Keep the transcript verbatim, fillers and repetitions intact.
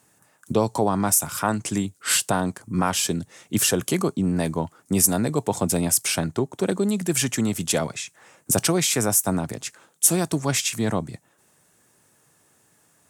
Dookoła masa hantli, sztang, maszyn i wszelkiego innego, nieznanego pochodzenia sprzętu, którego nigdy w życiu nie widziałeś. Zacząłeś się zastanawiać, co ja tu właściwie robię.